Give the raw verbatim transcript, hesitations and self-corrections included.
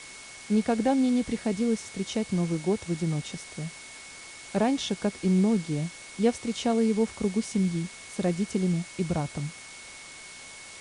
Никогда мне не приходилось встречать Новый год в одиночестве. Раньше, как и многие, я встречала его в кругу семьи, с родителями и братом.